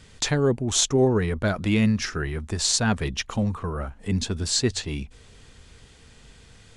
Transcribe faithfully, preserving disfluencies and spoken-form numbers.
terrible story about the entry of this savage conqueror into the city.